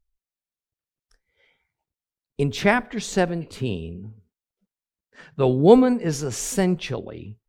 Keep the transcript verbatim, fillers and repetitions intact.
In chapter seventeen, the woman is essentially